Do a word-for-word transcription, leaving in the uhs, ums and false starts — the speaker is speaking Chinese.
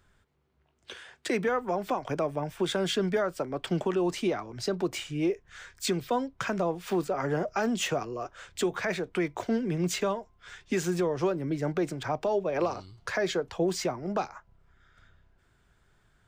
这边王放回到王富山身边，怎么痛哭流涕啊？我们先不提。警方看到父子二人安全了，就开始对空鸣枪，意思就是说你们已经被警察包围了，嗯、开始投降吧。